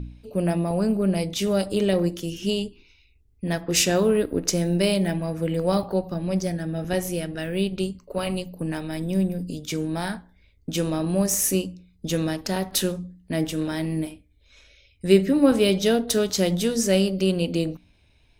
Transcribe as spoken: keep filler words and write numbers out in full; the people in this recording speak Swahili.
kuna mawingu na jua, ila wiki hii na kushauri utembee na mwavuli wako pamoja na mavazi ya baridi, kwani kuna manyunyu Ijumaa, Jumamosi, Jumatatu na Jumanne. Vipimo vya joto cha juu zaidi ni